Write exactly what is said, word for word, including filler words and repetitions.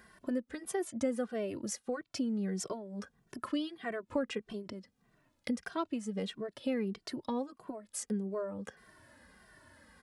When the Princess Desirée was fourteen years old, the queen had her portrait painted, and copies of it were carried to all the courts in the world.